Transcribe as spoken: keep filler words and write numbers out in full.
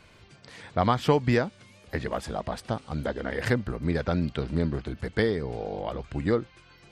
La más obvia es llevarse la pasta. Anda que no hay ejemplos. Mira tantos miembros del P P o a los Puyol.